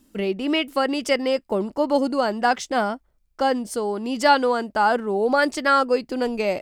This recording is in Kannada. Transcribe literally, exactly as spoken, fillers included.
ರೆಡಿಮೇಡ್ ಫರ್ನಿಚರ್‌ನೇ ಕೊಂಡ್ಕೊಬಹುದು ಅಂದಾಕ್ಷಣ ಕನ್ಸೋ ನಿಜಾನೋ ಅಂತ ರೋಮಾಂಚನ ಆಗೋಯ್ತು ನಂಗೆ.